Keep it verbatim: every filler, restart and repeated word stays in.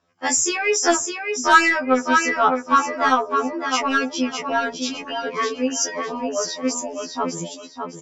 A series of series biographies about Father Alvin, tragic, and recent was recently published.